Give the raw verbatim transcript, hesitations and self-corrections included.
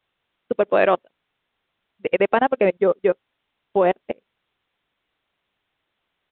súper poderosa. De, de pana porque yo, yo, fuerte.